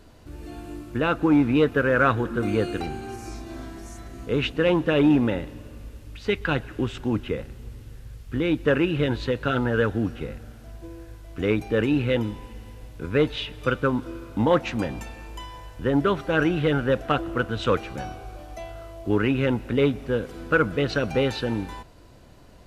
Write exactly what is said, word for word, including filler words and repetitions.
Pleacu-i vietre rahut vietrin. Estrenta ime, pse kaq uskuqe, plej të rihen se kanë edhe huqe, plej të rihen veç për të moqmen, dhe ndofta rihen dhe pak për të soqmen, ku rihen plejtë për besa besën,